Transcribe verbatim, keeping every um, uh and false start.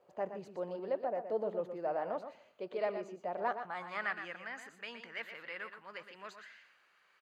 estar disponible para todos los ciudadanos que quieran visitarla mañana viernes veinte de febrero, como decimos,